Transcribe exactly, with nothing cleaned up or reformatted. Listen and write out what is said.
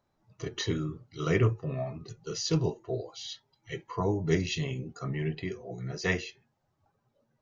The two later formed the Civil Force, a pro-Beijing community organization.